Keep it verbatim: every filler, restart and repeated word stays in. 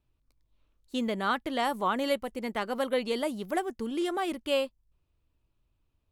இந்த நாட்டுல வானிலை பத்தின தகவல்கள் எல்லாம் இவ்வளவு துல்லியமா இருக்கே!